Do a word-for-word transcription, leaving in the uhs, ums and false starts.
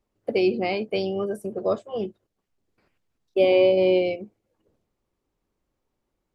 Três, né? E tem uns assim que eu gosto muito. Que é